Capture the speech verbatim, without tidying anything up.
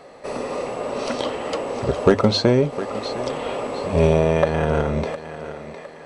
frequency, and